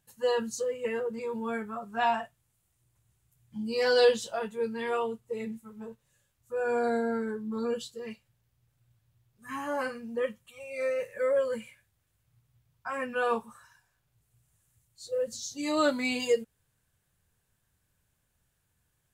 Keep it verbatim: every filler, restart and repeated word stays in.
them, so you don't need to worry about that. And the others are doing their own thing for for Mother's Day. Man, they're getting it early. I know. So it's you and me. And